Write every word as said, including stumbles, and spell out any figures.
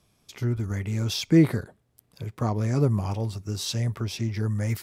through the radio speaker. There's probably other models of this same procedure may